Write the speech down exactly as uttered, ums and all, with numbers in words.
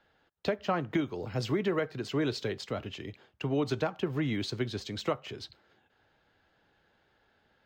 Tech giant Google has redirected its real estate strategy towards adaptive reuse of existing structures.